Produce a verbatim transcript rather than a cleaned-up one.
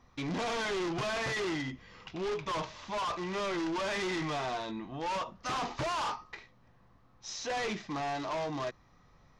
No way! What the fuck? No way, man! What the fuck? Safe, man. Oh my